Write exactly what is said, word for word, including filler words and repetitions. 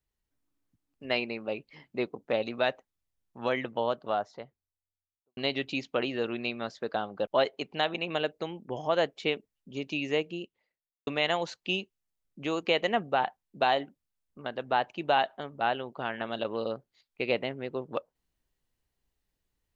नहीं नहीं भाई, देखो पहली बात, वर्ल्ड बहुत वास्ट है। तुमने जो चीज पढ़ी जरूरी नहीं मैं उस पर काम कर, और इतना भी नहीं, मतलब तुम बहुत अच्छे। ये चीज है कि तुम्हें ना उसकी, जो कहते हैं ना बा, बाल, मतलब बात की बा, बाल उखाड़ना, मतलब वो क्या कहते हैं मेरे को,